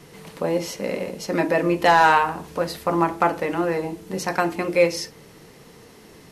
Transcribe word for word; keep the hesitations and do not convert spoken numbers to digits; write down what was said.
pues eh, se me permita pues formar parte, ¿no? de, de esa canción que es